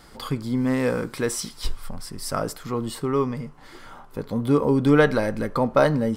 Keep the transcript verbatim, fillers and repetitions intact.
entre guillemets euh, classique. Enfin, ça reste toujours du solo, mais en fait, au-delà de la, de la campagne, là,